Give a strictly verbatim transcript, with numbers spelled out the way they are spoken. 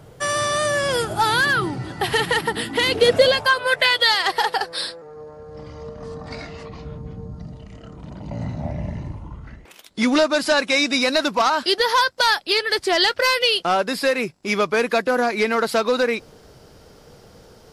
Gitulah kamu Dada. இவ்வளவு பெருசா இருக்கே, இது என்னதுப்பா? இது ஹாப்பா, என்னோட செல்லப்பிராணி. அது சரி, இவ பேரு கட்டோரா, என்னோட சகோதரி.